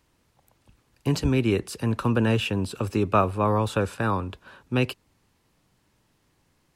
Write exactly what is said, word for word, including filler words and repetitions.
Intermediates and combinations of the above are also found, making